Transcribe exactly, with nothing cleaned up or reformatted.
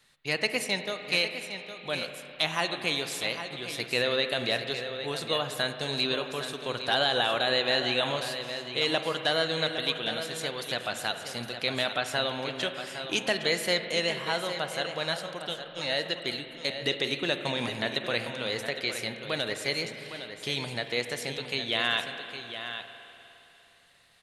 Fíjate que siento que, bueno, es algo que yo sé, yo sé que debo de cambiar. Yo juzgo bastante un libro por su portada a la hora de ver, digamos, eh, la portada de una película. No sé si a vos te ha pasado, siento que me ha pasado mucho y tal vez he, he dejado pasar buenas oportunidades de, peli- eh, de película, como imagínate, por ejemplo, esta que siento, bueno, de series, que imagínate esta, siento que ya